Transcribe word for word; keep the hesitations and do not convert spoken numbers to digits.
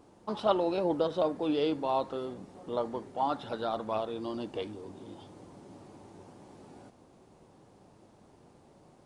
पाँच साल हो गए हुड्डा साहब को यही बात लगभग पांच हजार बार इन्होंने कही होगी।